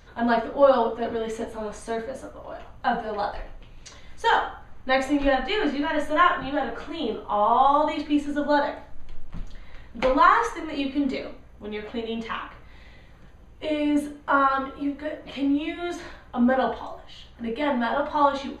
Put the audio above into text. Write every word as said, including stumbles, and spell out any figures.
unlike the oil that really sits on the surface of the oil, of the leather. So, next thing you gotta do is you gotta sit out and you gotta clean all these pieces of leather. The last thing that you can do when you're cleaning tack is um, you can use a metal polish. And again, metal polish, you